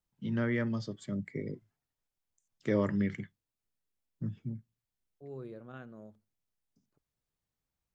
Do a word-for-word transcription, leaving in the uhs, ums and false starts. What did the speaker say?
y no había más opción que, que dormirle. Ujú. Uy, hermano.